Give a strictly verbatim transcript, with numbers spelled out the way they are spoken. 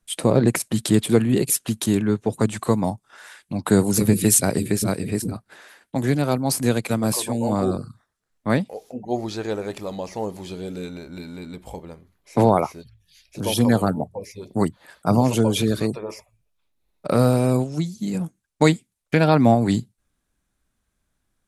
Tu dois l'expliquer, tu dois lui expliquer le pourquoi du comment. Donc, euh, vous avez fait ça et fait ça et fait ça. Donc, généralement, c'est des D'accord, donc en réclamations. euh, gros, Oui, en en gros, vous gérez les réclamations et vous gérez les, les, les- les problèmes. C'est, voilà, c'est, c'est intéressant. généralement. Enfin, c'est- Oui. ça, Avant, ça je paraît très gérais. intéressant. Euh, oui, oui, généralement, oui.